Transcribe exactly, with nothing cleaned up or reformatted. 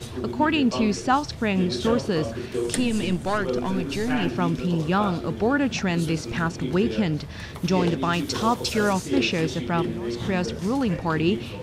According to South Korean sources, Kim embarked on a journey from Pyongyang aboard a train this past weekend, joined by top-tier officials from North Korea's ruling party